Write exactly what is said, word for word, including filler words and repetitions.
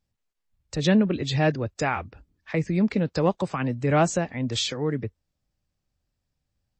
تجنب الإجهاد والتعب، حيث يمكن التوقف عن الدراسة عند الشعور بالتعب